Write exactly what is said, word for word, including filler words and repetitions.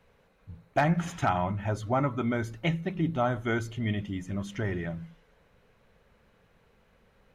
Bankstown has one of the most ethnically diverse communities in Australia.